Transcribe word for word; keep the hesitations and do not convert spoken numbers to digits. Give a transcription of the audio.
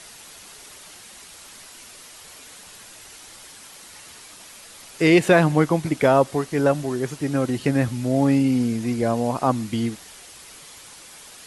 Esa es muy complicada porque la hamburguesa tiene orígenes muy, digamos, ambiguos.